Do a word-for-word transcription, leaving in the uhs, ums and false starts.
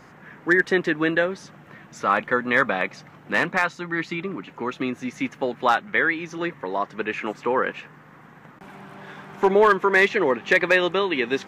rear tinted windows, side curtain airbags, then pass-through rear seating, which of course means these seats fold flat very easily for lots of additional storage. For more information or to check availability of this